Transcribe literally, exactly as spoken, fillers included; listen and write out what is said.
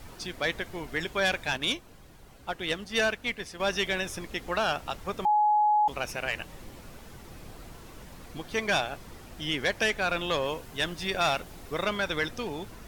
బయటకు వెళ్ళిపోయారు. కానీ అటు ఎంజీఆర్కి ఇటు శివాజీ గణేశన్కి కూడా అద్భుతమైన రాశారు ఆయన. ముఖ్యంగా ఈ వేటైకారంలో ఎంజీఆర్ గుర్రం మీద వెళుతూ